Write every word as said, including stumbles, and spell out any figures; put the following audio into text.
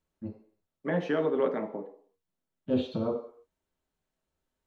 ماشي، يلا دلوقتي انا فاضي. قشطة.